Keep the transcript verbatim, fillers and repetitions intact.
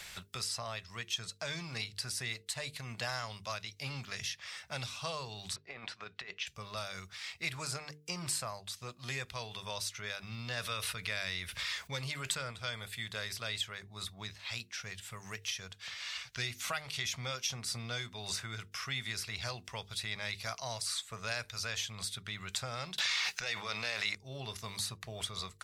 beside Richards, only to see it taken down by the English and hurled into the ditch below. It was an insult that Leopold of Austria never forgave. When he returned home a few days later, it was with hatred for Richard. The Frankish merchants and nobles who had previously held property in Acre asked for their possessions to be returned. They were nearly all of them supporters of